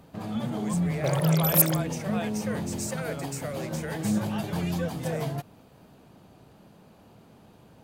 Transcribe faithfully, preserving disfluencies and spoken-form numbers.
I was reacting by my Charlie Church. Shout out to Charlie Church.